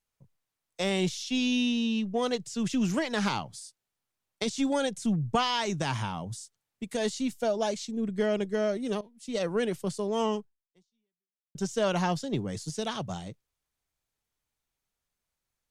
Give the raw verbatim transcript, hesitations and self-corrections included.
and she wanted to, she was renting a house, and she wanted to buy the house because she felt like she knew the girl, and the girl, you know, she had rented for so long to sell the house anyway. So said, I'll buy it.